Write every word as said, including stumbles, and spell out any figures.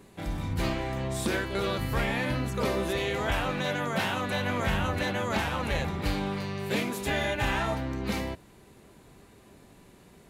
Circle of friends goes around and around and around and around, and things turn out